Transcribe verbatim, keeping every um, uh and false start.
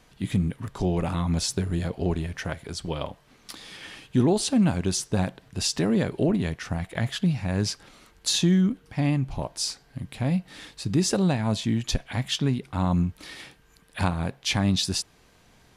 You can record ARMA stereo audio track as well. You'll also notice that the stereo audio track actually has two pan pots. Okay, so this allows you to actually um, uh, change the